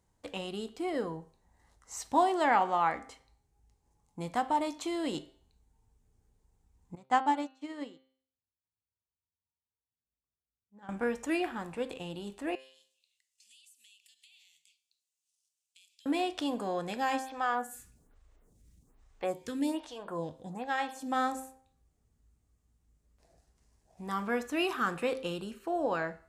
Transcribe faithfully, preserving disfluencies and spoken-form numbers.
eighty-two. Spoiler alert! ネタバレ注意。ネタバレ注意。Number three hundred eighty-three. Please make a bed. ベッドメイキングをお願いします。ベッドメイキングをお願いします。Number three hundred eighty-four.